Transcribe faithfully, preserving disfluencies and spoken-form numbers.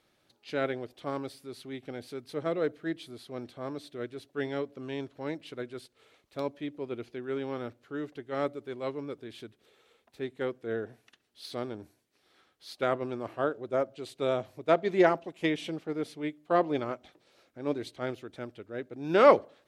chatting with Thomas this week, and I said, so how do I preach this one, Thomas? Do I just bring out the main point? Should I just tell people that if they really want to prove to God that they love him, that they should take out their son and stab him in the heart? Would that just uh, would that be the application for this week? Probably not. I know there's times we're tempted, right? But no,